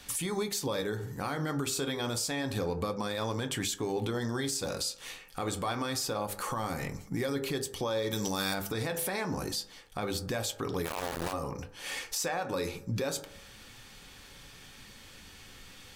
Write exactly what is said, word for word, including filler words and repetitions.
A few weeks later, I remember sitting on a sandhill above my elementary school during recess. I was by myself crying. The other kids played and laughed. They had families. I was desperately all alone. Sadly, desperate.